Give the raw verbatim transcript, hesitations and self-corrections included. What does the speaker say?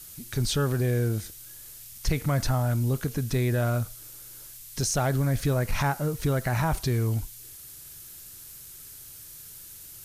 conservative, take my time, look at the data, decide when I feel like ha- feel like I have to.